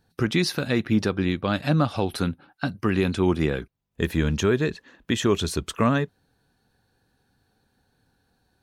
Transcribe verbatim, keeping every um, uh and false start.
Produced for A P W by Emma Holton at Brilliant Audio. If you enjoyed it, be sure to subscribe,